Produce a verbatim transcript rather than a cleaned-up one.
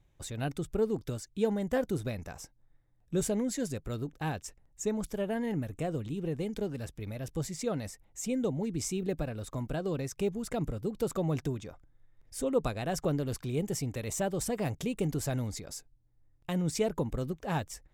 promocionar tus productos y aumentar tus ventas. Los anuncios de Product Ads se mostrarán en Mercado Libre dentro de las primeras posiciones, siendo muy visible para los compradores que buscan productos como el tuyo. Solo pagarás cuando los clientes interesados hagan clic en tus anuncios. Anunciar con Product Ads